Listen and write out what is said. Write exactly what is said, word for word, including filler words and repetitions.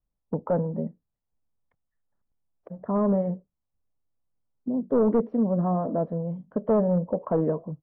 못 가는데. 다음에 뭐 또 오겠지 뭐 다 나중에. 그때는 꼭 가려고.